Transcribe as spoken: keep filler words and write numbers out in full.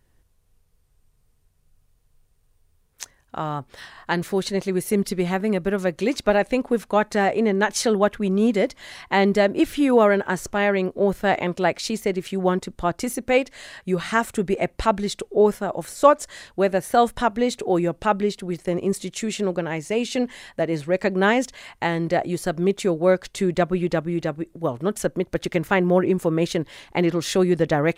Uh, unfortunately, we seem to be having a bit of a glitch, but I think we've got, uh, in a nutshell, what we needed. And um, if you are an aspiring author, and like she said, if you want to participate, you have to be a published author of sorts, whether self-published or you're published with an institution, organization that is recognized, and uh, you submit your work to www, well, not submit, but you can find more information and it'll show you the direct